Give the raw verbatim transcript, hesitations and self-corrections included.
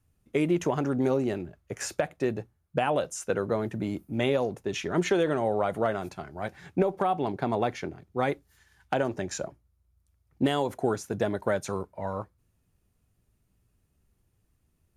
eighty to one hundred million expected ballots that are going to be mailed this year. I'm sure they're going to arrive right on time, right? No problem come election night, right? I don't think so. Now, of course, the Democrats are, are